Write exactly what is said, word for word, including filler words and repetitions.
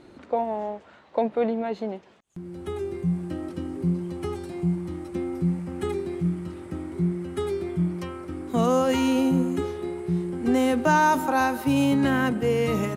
qu'on qu'on peut l'imaginer.